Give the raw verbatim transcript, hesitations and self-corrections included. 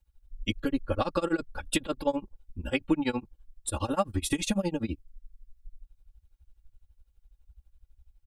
ఇక్కడి కళాకారుల ఖచ్చితత్వం, నైపుణ్యం చాలా విశేషమైనవి.